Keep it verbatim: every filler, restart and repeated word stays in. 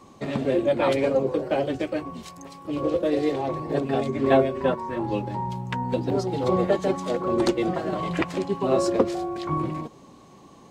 बोल रहे हैं